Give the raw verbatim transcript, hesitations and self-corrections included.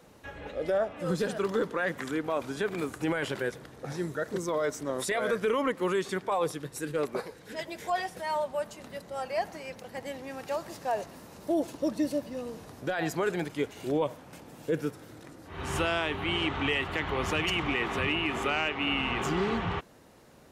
Да? У тебя же другой проект, ты заебал. Ты зачем ты снимаешь опять? Дим, как называется новый Вся проект? Вот эта рубрика уже исчерпала себя, серьезно. Сегодня Коля стояла в очереди в туалет и проходили мимо телки и сказали: о, а где Завьялов? Да, они смотрят на меня такие: о, этот... Зави, блядь, как его? Зави, блядь, зови, Зави.